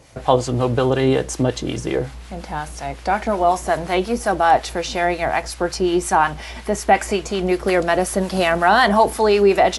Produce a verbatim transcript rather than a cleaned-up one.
Policy of mobility, it's much easier. Fantastic. Doctor Wilson, thank you so much for sharing your expertise on the SPECT-C T nuclear medicine camera, and hopefully we've educated